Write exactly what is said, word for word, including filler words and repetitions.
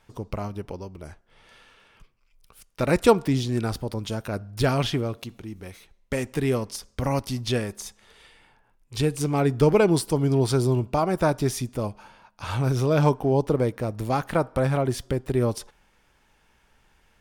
ako pravdepodobné. V treťom týždni nás potom čaká ďalší veľký príbeh. Patriots proti Jets. Jets mali dobré mužstvo minulú sezónu, pamätáte si to, ale zlého quarterbacka, dvakrát prehrali s Patriots.